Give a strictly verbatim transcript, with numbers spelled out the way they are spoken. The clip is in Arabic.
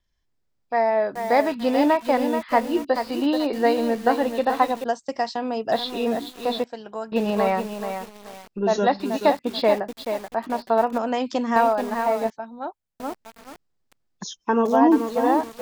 فباب الجنينة كان حديد، بس ليه زي من الظهر كده حاجة بلاستيك عشان ما يبقاش ايه كاشف اللي جوه الجنينة يعني. بالظبط. فالبلاستيك دي كانت متشالة، فاحنا استغربنا قلنا يمكن هوا ولا حاجة، فاهمة؟ سبحان الله. وبعد كده